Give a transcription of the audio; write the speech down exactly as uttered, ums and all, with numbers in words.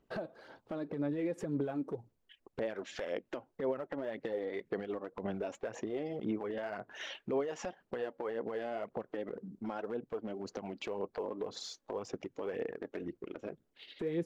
para que no llegues en blanco. Perfecto, qué bueno que me, que, que me lo recomendaste así, ¿eh? Y voy a, lo voy a hacer, voy a, voy a, voy a, porque Marvel pues me gusta mucho todos los, todo ese tipo de, de películas, ¿eh? Sí,